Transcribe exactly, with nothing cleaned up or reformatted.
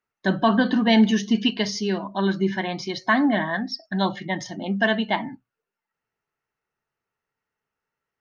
Tampoc no trobem justificació a les diferències tan grans en el finançament per habitant.